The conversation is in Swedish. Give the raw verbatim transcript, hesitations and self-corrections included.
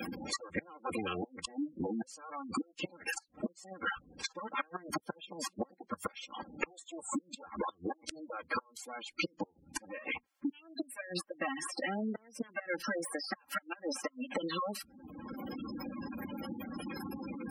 on good candidates, et cetera. Start hiring professionals like a professional. Post your free job on linkedin.com slash people today. No deserves the best, and there's no better place to shop for Mother's Day than Whole Foods.